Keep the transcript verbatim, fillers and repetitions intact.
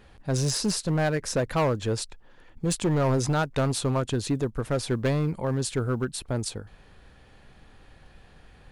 As a systematic psychologist, Mister Mill has not done so much as either Professor Bain or Mister Herbert Spencer.